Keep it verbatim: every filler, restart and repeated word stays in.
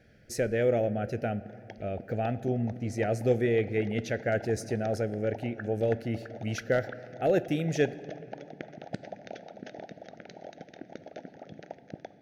päťdesiat eur, ale máte tam kvantum tých zjazdoviek, hej, nečakáte, ste naozaj vo, veľký, vo veľkých výškach, ale tým, že